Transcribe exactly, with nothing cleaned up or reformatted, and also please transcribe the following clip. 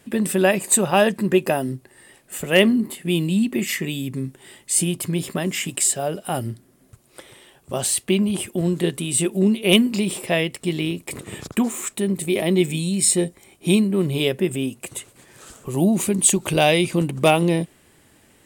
Leben vielleicht zu halten begann, fremd wie nie beschrieben, sieht mich mein Schicksal an. Was bin ich unter diese Unendlichkeit gelegt, duftend wie eine Wiese, hin und her bewegt, rufend zugleich und bange,